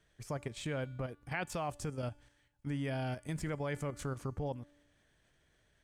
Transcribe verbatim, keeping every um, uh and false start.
It's like it should, but hats off to the the uh, N C double A folks for, for pulling